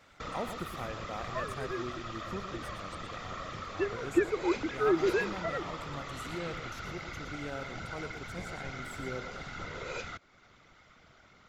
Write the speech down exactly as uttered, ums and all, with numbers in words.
Aufgefallen war in der Zeit, wo ich im Recruitment zum Beispiel gearbeitet habe, ist, wir haben das immer mehr automatisiert und strukturiert und tolle Prozesse eingeführt.